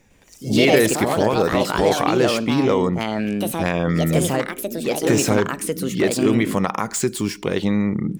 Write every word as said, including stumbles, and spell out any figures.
Jeder ist gefordert, ich brauche alle Spieler und ähm, deshalb, jetzt, deshalb, jetzt irgendwie von einer Achse zu sprechen,